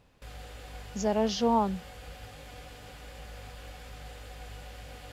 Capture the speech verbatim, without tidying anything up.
заражен